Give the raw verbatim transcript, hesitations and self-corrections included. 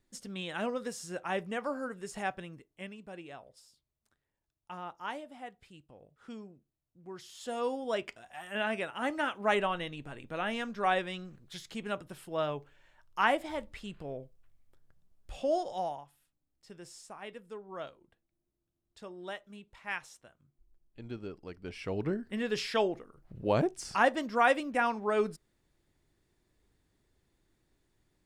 To me, I don't know if this is, I've never heard of this happening to anybody else. Uh, I have had people who were so like, and again, I'm not right on anybody, but I am driving, just keeping up with the flow. I've had people pull off to the side of the road to let me pass them. Into the, like the shoulder? Into the shoulder. What? I've been driving down roads